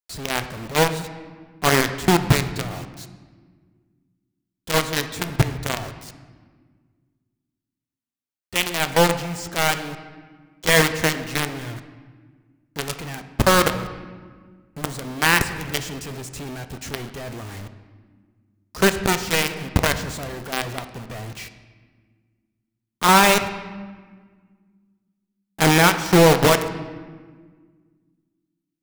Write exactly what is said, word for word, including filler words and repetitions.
Siakam. Those are your two big dogs. Those are your two big dogs. Then you have O G Scotty, Gary Trent Junior You're looking at Poeltl, who's a massive addition to this team at the trade deadline. Chris Boucher and Precious are your guys off the bench. I am not sure what